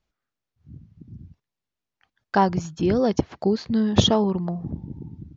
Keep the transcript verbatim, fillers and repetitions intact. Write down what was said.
как сделать вкусную шаурму